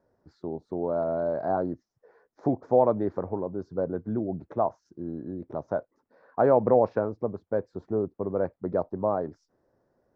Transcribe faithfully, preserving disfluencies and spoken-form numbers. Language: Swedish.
så, så är ju fortfarande i förhållandevis väldigt låg klass i, i klass ett. Ja, jag har bra känsla med spets och slut på nummer ett med Gatti Miles.